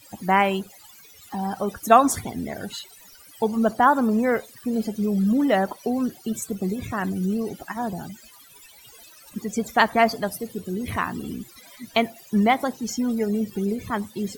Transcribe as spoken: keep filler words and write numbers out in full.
bij uh, ook transgenders. Op een bepaalde manier vinden ze het heel moeilijk om iets te belichamen hier op aarde. Want het zit vaak juist in dat stukje belichaming. En met dat je ziel hier niet belichaamd is